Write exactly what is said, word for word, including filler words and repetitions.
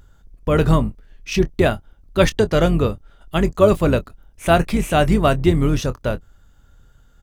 पडघम, शिट्ट्या, कष्टतरंग आणि कळफलक सारखी साधी वाद्ये मिळू शकतात.